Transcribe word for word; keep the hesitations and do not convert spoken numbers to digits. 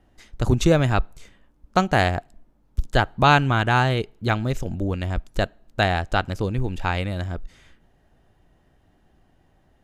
แต่คุณเชื่อไหมครับตั้งแต่จัดบ้านมาได้ยังไม่สมบูรณ์นะครับจัดแต่จัดในโซนที่ผมใช้เนี่ยนะครับ